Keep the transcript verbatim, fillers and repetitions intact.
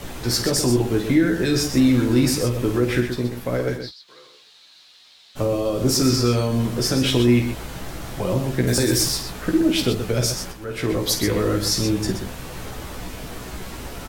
discuss a little bit here is the release of the RetroTink five X. Uh, this is um, essentially, well, what can I say? This is pretty much the best retro upscaler I've seen today.